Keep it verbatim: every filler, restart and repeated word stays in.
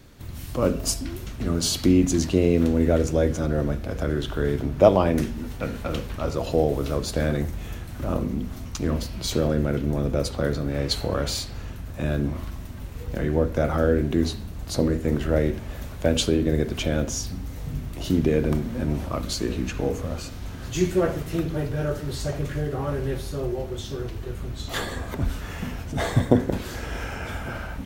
But, you know, his speed's his game, and when he got his legs under him, I, I thought he was great. And that line uh, as a whole was outstanding. Um, you know, Sterling might have been one of the best players on the ice for us. And, you know, you work that hard and do so many things right. Eventually you're going to get the chance. He did, and, and obviously a huge goal for us. Did you feel like the team played better from the second period on, and if so, what was sort of the difference?